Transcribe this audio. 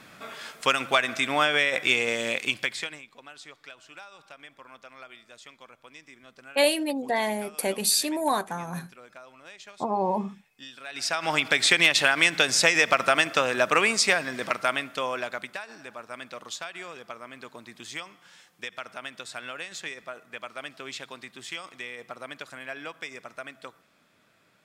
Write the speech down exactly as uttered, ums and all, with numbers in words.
Fueron cuarenta y nueve eh, inspecciones y comercios clausurados también por no tener la habilitación correspondiente y no tener 게임인데 되게 심오하다. dentro de cada uno de ellos. 어. Realizamos inspección y allanamiento en seis departamentos de la provincia, en el departamento La Capital, departamento Rosario, departamento Constitución, departamento San Lorenzo y depart departamento Villa Constitución, departamento General López y departamento